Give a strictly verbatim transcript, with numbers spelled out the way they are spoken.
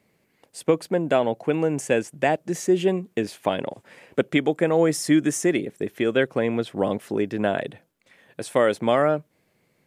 Spokesman Donald Quinlan says that decision is final, but people can always sue the city if they feel their claim was wrongfully denied. As far as Mara,